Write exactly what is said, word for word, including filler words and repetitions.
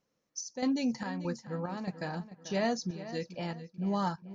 Spending time with Veronica, jazz music and noir.